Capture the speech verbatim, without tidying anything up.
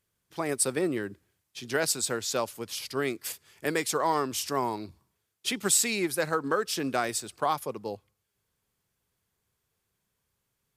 plants a vineyard. She dresses herself with strength and makes her arms strong. She perceives that her merchandise is profitable.